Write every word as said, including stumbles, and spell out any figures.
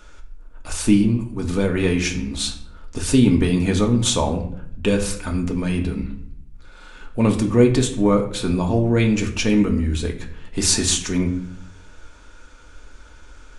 A theme with variations, the theme being his own song, Death and the Maiden. One of the greatest works in the whole range of chamber music is his string